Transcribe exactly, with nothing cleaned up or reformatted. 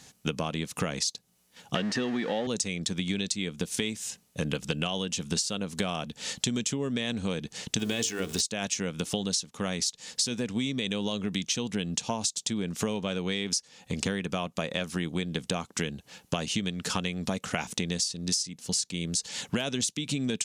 the body of Christ, until we all attain to the unity of the faith and of the knowledge of the Son of God, to mature manhood, to the measure of the stature of the fullness of Christ, so that we may no longer be children tossed to and fro by the waves, and carried about by every wind of doctrine, by human cunning, by craftiness and deceitful schemes, rather speaking the